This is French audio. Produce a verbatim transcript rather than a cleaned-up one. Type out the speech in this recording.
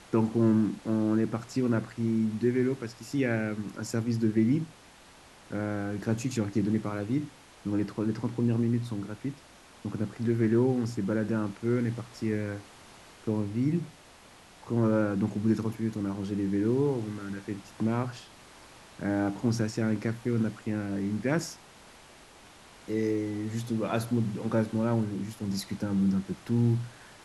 Donc on, on est parti, on a pris deux vélos parce qu'ici il y a un service de Vélib euh, gratuit genre, qui est donné par la ville. Donc les, les trente premières minutes sont gratuites. Donc on a pris deux vélos, on s'est baladé un peu, on est parti euh, en ville. Quand, euh, donc au bout des trente minutes, on a rangé les vélos, on a, on a fait une petite marche. Euh, après on s'est assis à un café, on a pris un, une glace. Et juste à ce moment, à ce moment-là, on, juste, on discutait un, un peu de tout.